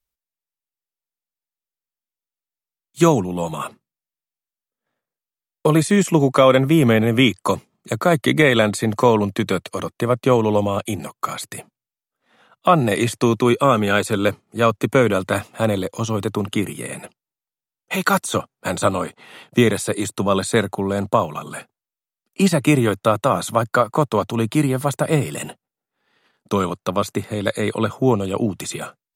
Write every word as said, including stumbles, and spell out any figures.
Joululoma. Oli syyslukukauden viimeinen viikko, ja kaikki Gaylandsin koulun tytöt odottivat joululomaa innokkaasti. Anne istuutui aamiaiselle ja otti pöydältä hänelle osoitetun kirjeen. Hei katso, hän sanoi, vieressä istuvalle serkulleen Paulalle. Isä kirjoittaa taas, vaikka kotoa tuli kirje vasta eilen. Toivottavasti heillä ei ole huonoja uutisia,